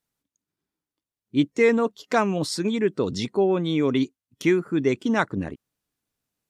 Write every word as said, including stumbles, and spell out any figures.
一定の期間を過ぎると時効により給付できなくなり、